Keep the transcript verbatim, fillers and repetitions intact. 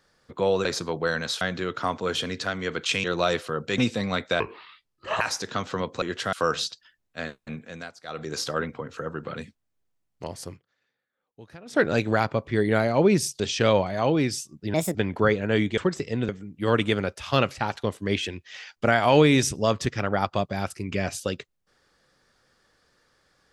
goal, the place of awareness, trying to accomplish. Anytime you have a change in your life or a big anything like that, it has to come from a place you're trying first. And, and, and that's got to be the starting point for everybody. Awesome. We'll kind of start to like wrap up here. You know, I always, the show, I always, you know, this has been great. I know you get towards the end of the, you're already given a ton of tactical information, but I always love to kind of wrap up asking guests, like,